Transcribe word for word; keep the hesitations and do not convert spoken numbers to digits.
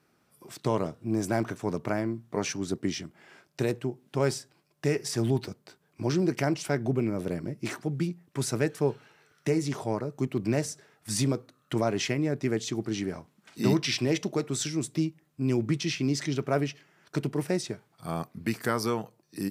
Втора, не знаем какво да правим, просто ще го запишем. Трето, т.е. те се лутат. Можем да кажем, че това е губене на време и какво би посъветвал тези хора, които днес взимат това решение, а ти вече си го преживял. И... Да учиш нещо, което всъщност ти не обичаш и не искаш да правиш като професия. А, бих казал,